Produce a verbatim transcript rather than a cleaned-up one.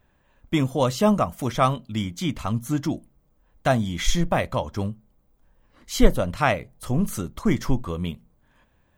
并获香港富商李济棠资助，但以失败告终。谢纂泰从此退出革命，